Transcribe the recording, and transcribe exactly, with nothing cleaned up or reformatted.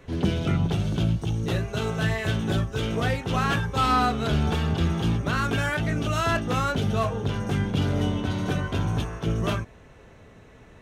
In the land of the great white father, my American blood runs cold.